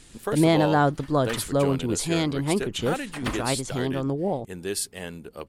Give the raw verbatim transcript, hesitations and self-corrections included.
First the man all, allowed the blood to flow into his hand and handkerchief and dried his hand on the wall. In this end of